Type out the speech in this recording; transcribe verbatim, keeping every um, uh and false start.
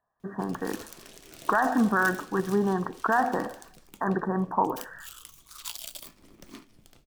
changes. Greifenberg was renamed Greiffes and became Polish.